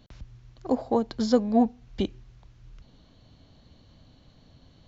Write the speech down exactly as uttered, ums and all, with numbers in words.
уход за гуппи